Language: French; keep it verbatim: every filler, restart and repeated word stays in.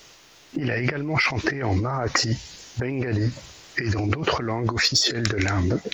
Il a également chanté en marathi, bengali et dans d'autres langues officielles de l'Inde.